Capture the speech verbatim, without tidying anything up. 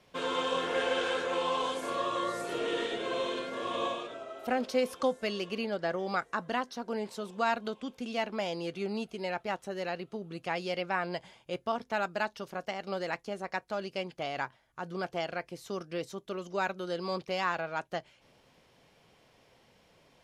Francesco, pellegrino da Roma, abbraccia con il suo sguardo tutti gli armeni riuniti nella Piazza della Repubblica a Yerevan e porta l'abbraccio fraterno della Chiesa Cattolica intera ad una terra che sorge sotto lo sguardo del monte Ararat